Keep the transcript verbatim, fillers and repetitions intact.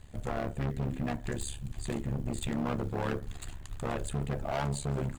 uh, fifteen connectors so you can hook these to your motherboard. But so we can also include